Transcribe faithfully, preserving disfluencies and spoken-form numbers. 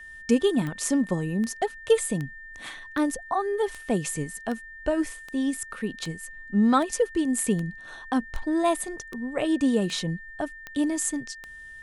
digging out some volumes of kissing. And on the faces of both these creatures might have been seen a pleasant radiation of innocent